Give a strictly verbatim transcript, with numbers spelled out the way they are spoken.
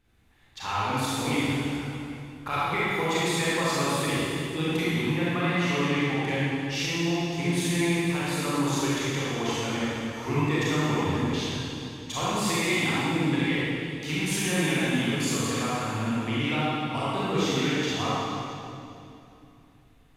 작은 수동이 각계 코칭센터 선수들이 은퇴 육 년 만에 지원을 복귀한 신무 김수영이 탄생한 모습을 직접 보고 싶다면 구름대처럼 모르는 것이다. 전 세계 양국민들에게 김수영이라는 이름 선수가 갖는 의미가 어떤 것인지를 정확히